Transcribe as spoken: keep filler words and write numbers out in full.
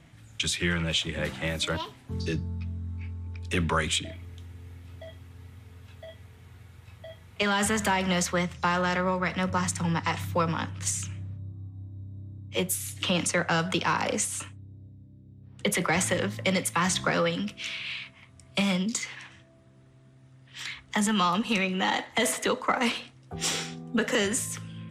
Just hearing that she had cancer, it, it breaks you. Eliza is diagnosed with bilateral retinoblastoma at four months. It's cancer of the eyes. It's aggressive and it's fast growing. And as a mom hearing that, I still cry because